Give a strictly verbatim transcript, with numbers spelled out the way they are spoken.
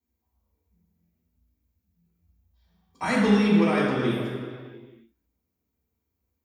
I believe what I believe.